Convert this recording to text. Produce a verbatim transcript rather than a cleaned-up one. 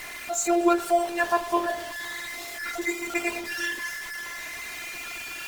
Si on voit le fond, il n'y a pas de problème.